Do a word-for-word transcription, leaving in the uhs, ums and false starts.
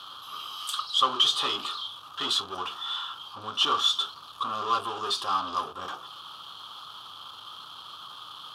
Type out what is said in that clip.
So we'll just take a piece of wood and we're just going to level this down a little bit.